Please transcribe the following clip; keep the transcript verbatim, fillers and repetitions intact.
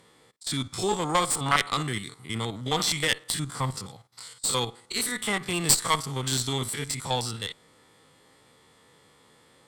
to pull the rug from right under you, you know, once you get too comfortable. So if your campaign is comfortable just doing fifty calls a day,